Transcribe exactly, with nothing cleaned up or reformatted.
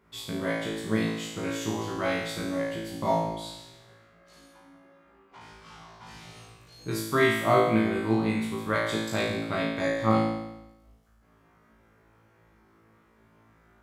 than Ratchet's wrench, but a shorter range than Ratchet's bombs. This brief opening level ends with Ratchet taking Clank back home.